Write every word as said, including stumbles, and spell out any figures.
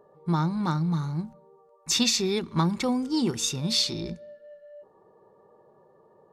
忙忙忙，其实忙中亦有闲时。